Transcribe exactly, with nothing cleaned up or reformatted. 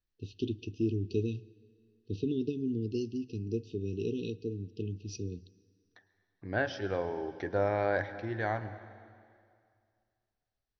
التفكير الكتير وكده، ففي موضوع من المواضيع دي كان جات في بالي، ايه رأيك كده نتكلم فيه سوا؟ ماشي لو كده، احكي لي عنه.